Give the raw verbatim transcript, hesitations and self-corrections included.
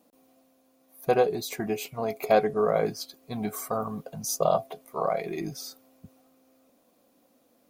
Feta is traditionally categorized into firm and soft varieties.